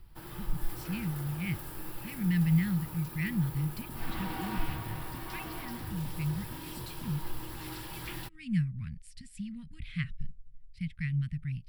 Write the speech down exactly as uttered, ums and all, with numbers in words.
Two, yes. I remember now that your grandmother did put her right-hand forefinger on his tooth. "Ring her once to see what would happen," said Grandmother Great.